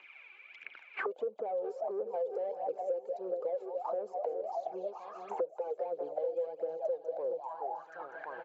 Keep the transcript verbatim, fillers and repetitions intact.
Putin Prausku has the executive golf course and three Sampaga Vinayaka temple.